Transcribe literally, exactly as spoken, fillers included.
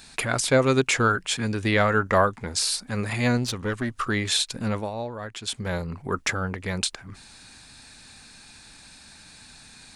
Cast out of the church into the outer darkness, and the hands of every priest and of all righteous men were turned against him.